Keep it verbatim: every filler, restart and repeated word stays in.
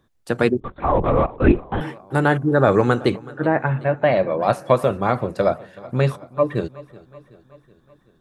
จะไปดูกับเขาแบบว่าเอ้ยอ่ะนานๆทีจะแบบโรแมนติกก็ได้อ่ะแล้วแต่แบบว่าเพราะส่วนมากผมจะแบบไม่ค่อยเข้าถึง